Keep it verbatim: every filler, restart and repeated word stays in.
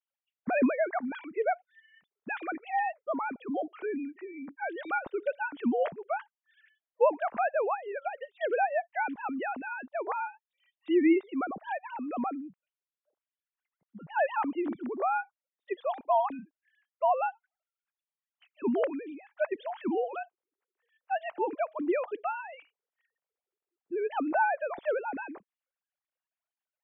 ไม่เหมือนกับหนังที่แบบหนังมันแค่ประมาณชั่วโมงครึ่งถึงอาจจะมากสุดก็สามชั่วโมงถูกปะพวกกับอาจจะไหวแล้วอาจจะใช้เวลาในการทำยาวนานแต่ว่าซีรีส์ที่มันต้องถ่ายทำแล้วมันมันถ่ายทำที่สมมติว่าสิบสองตอนตอนละชั่วโมงนึงเนี่ยก็สิบสองชั่วโมงแล้วอาจจะพ่วงกับคนเดียวขึ้นไปหรือทำได้แต่ต้องใช้เวลานาน